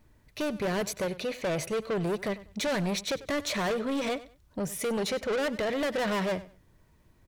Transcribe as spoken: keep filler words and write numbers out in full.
कि ब्याज दर के फैसले को लेकर जो अनिश्चितता छाई हुई है उससे मुझे थोड़ा डर लग रहा है।